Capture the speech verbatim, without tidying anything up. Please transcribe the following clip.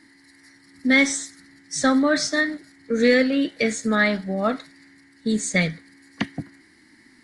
"Miss Summerson really is my ward," he said.